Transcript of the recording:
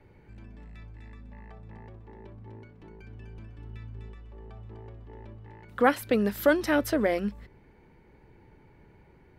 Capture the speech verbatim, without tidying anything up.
Grasping the front outer ring,